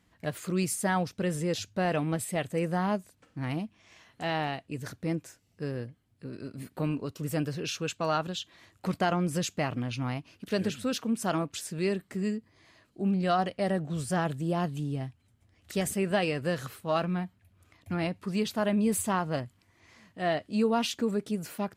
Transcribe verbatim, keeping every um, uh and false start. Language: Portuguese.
a fruição, os prazeres para uma certa idade, não é? Uh, e de repente, uh, uh, como, utilizando as suas palavras, cortaram-nos as pernas, não é? E portanto Sim. as pessoas começaram a perceber que o melhor era gozar dia a dia, que essa ideia da reforma, não é, podia estar ameaçada. Uh, e eu acho que houve aqui, de facto,